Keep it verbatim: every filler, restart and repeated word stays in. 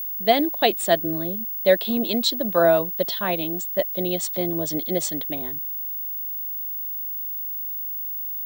Then, quite suddenly, there came into the burrow the tidings that Phineas Finn was an innocent man.